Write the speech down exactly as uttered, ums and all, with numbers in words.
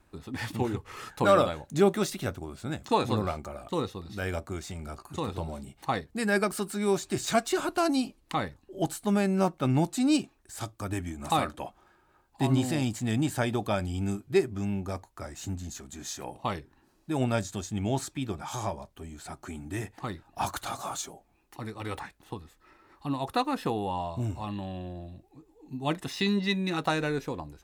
ですね、東洋東洋大も上京してきたってことですよね。そうです、室蘭からそうですそうです大学進学とともに、はい、で大学卒業してシャチハタにお勤めになった後に作家デビューなさると、はい、でにせんいちねんにサイドカーに犬で文学界新人賞受賞、はい、で同じ年に猛スピードで母はという作品で、はい、芥川賞 あ, れありがたい。そうです。あの芥川賞は、うん、あの割と新人に与えられる賞なんです